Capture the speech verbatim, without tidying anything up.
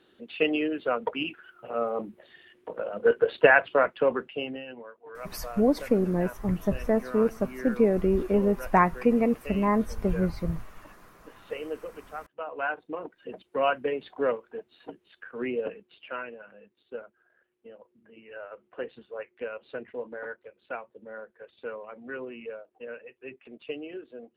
continues on beef. Um, uh, the, the stats for October came in. We're, we're up its most famous and successful subsidiary is its banking and finance division. Same as what we talked about last month. It's broad-based growth. It's it's Korea. It's China. It's uh, you know the uh, places like uh, Central America and South America. So I'm really uh, you know it, it continues, and